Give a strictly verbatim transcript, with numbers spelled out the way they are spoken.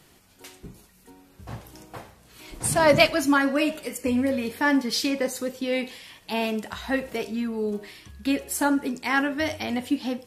So that was my week. It's been really fun to share this with you, and I hope that you will get something out of it. And if you have